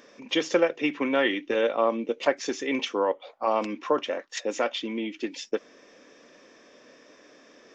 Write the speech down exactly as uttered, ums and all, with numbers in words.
Just to let people know, the um, the Plexus Interop um, project has actually moved into the